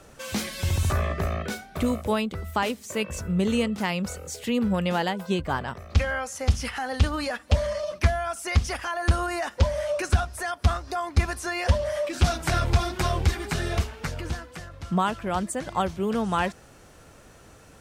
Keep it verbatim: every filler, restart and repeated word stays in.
Two point five six million times stream होने वाला ये गाना। मार्क रॉन्सन और ब्रूनो मार्स